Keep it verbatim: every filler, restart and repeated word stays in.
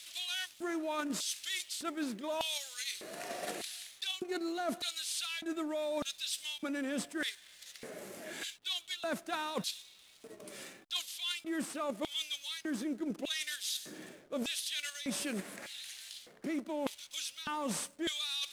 Everyone speaks of his glory. Don't get left on the side of the road at this moment in history. Don't be left out. Don't find yourself among the whiners and complainers of this generation. People whose mouths spew out